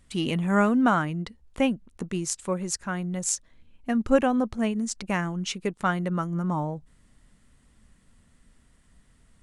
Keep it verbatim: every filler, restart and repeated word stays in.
She in her own mind thanked the beast for his kindness, and put on the plainest gown she could find among them all.